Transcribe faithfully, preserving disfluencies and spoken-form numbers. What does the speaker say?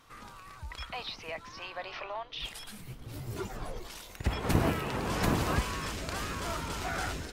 H C X T ready for launch.